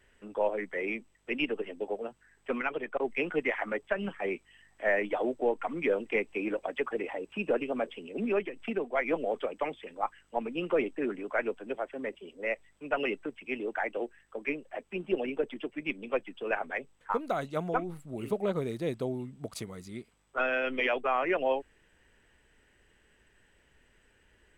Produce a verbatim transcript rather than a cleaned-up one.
過去俾俾呢度嘅情報局啦，就問下佢哋究竟佢哋係咪真係誒有過咁樣嘅記錄，或者佢哋係知道啲咁嘅情形。咁如果知道嘅話，如果我作為當事人嘅話，我咪應該亦都要了解到究竟發生咩情形咧？咁等我亦都自己了解到究竟誒邊啲我應該接觸，邊啲唔應該接觸咧？係咪？咁但係有冇回覆咧？佢哋即係到目前為止誒未有㗎，因為我。